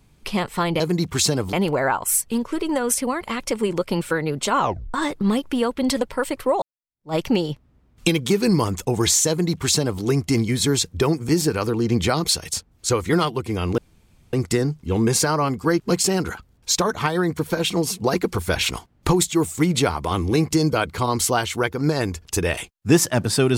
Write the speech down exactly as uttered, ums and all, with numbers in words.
Can't find seventy percent of anywhere else, including those who aren't actively looking for a new job, but might be open to the perfect role, like me. In a given month, over seventy percent of LinkedIn users don't visit other leading job sites. So if you're not looking on LinkedIn, you'll miss out on great like Sandra. Start hiring professionals like a professional. Post your free job on linkedin dot com slash recommend today. This episode is